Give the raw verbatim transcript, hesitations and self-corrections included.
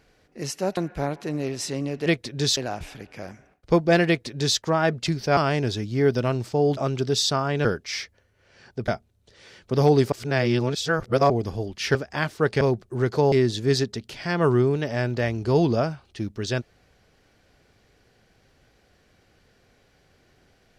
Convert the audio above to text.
è stato parte nel segno dell'Africa. Pope Benedict described two thousand nine as a year that unfolded under the sign of the Church. The For the Holy Father, or the whole Church of Africa, Pope recalled his visit to Cameroon and Angola to present